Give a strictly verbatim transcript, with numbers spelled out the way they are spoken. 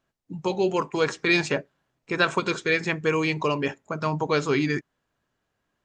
un poco por tu experiencia. ¿Qué tal fue tu experiencia en Perú y en Colombia? Cuéntame un poco de eso y de,